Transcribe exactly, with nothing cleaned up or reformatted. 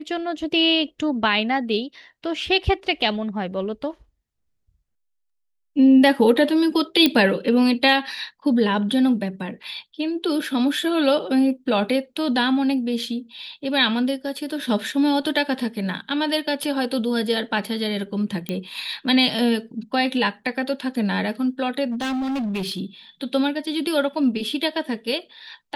জন্য যদি একটু বায়না দেই, তো সেক্ষেত্রে কেমন হয় বলো তো? উম, দেখো, ওটা তুমি করতেই পারো এবং এটা খুব লাভজনক ব্যাপার। কিন্তু সমস্যা হলো ওই প্লটের তো দাম অনেক বেশি। এবার আমাদের কাছে তো সবসময় অত টাকা থাকে না, আমাদের কাছে হয়তো দু হাজার পাঁচ হাজার এরকম থাকে। মানে আহ, কয়েক লাখ টাকা তো থাকে না, আর এখন প্লটের দাম অনেক বেশি। তো তোমার কাছে যদি ওরকম বেশি টাকা থাকে